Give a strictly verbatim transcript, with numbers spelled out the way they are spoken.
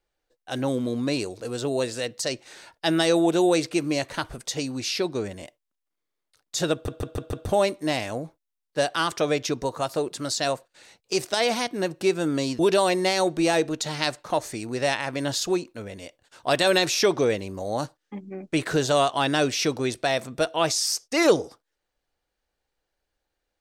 a normal meal. There was always their tea, and they would always give me a cup of tea with sugar in it. To the p- p- p- point now that after I read your book, I thought to myself, if they hadn't have given me, would I now be able to have coffee without having a sweetener in it? I don't have sugar anymore mm-hmm. because I, I know sugar is bad, for, but I still